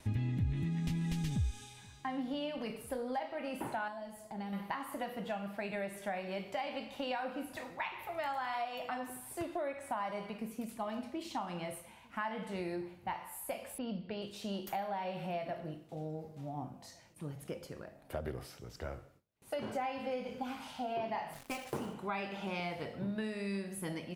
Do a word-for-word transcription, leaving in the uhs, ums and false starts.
I'm here with celebrity stylist and ambassador for John Frieda Australia, David Keogh. He's direct from L A. I'm super excited because he's going to be showing us how to do that sexy, beachy L A hair that we all want. So let's get to it. Fabulous, let's go. So David, that hair, that sexy, great hair that moves and that you